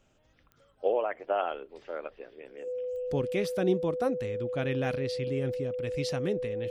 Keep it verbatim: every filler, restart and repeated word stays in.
Hola, ¿qué tal? Muchas gracias, bien, bien. ¿Por qué es tan importante educar en la resiliencia precisamente en